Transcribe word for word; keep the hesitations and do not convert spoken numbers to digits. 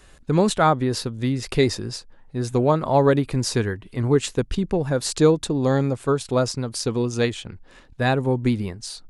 The most obvious of these cases is the one already considered, in which the people have still to learn the first lesson of civilization, that of obedience.